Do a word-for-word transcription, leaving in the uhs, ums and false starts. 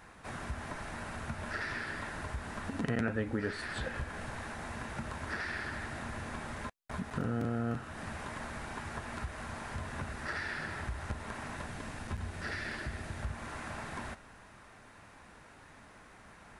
And I think we just uh,